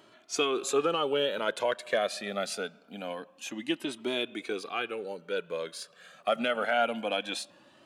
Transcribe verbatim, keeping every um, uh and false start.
So so then I went and I talked to Cassie and I said, you know, should we get this bed? Because I don't want bed bugs. I've never had them, but I just,